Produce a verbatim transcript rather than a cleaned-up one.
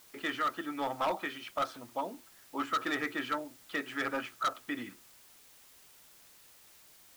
requeijão aquele normal que a gente passa no pão, ou tipo aquele requeijão que é de verdade pro catupiry?